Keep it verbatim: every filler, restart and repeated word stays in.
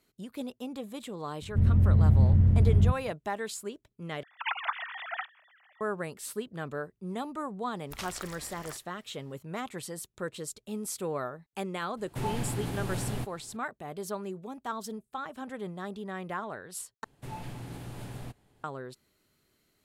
you can individualize your comfort level and enjoy a better sleep night. We're ranked Sleep Number number one in customer satisfaction with mattresses purchased in-store. And now the Queen Sleep Number C four Smart Bed is only one thousand five hundred ninety-nine dollars.